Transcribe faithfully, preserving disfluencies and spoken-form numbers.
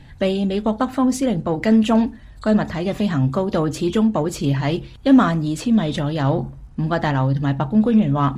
被美國北方司令部跟蹤，該物體嘅飛行高度始終保持喺一萬二千米左右。五角大樓同埋白宮官員話，